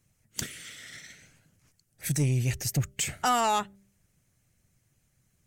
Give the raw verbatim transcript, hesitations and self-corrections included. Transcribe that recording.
För det är jättestort. Ja.